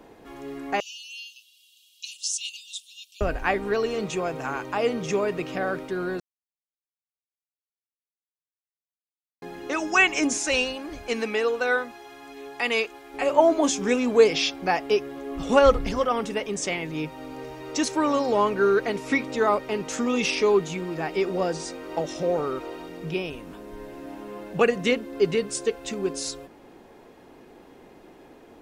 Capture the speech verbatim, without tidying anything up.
I good. I really enjoyed that. I enjoyed the characters. It went insane in the middle there, and it, I almost really wish that it held, held on to that insanity just for a little longer and freaked you out and truly showed you that it was a horror game. But it did, it did stick to its